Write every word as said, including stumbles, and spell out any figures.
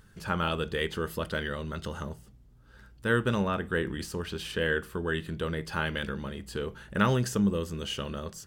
time out of the day to reflect on your own mental health. There have been a lot of great resources shared for where you can donate time and or money to, and I'll link some of those in the show notes.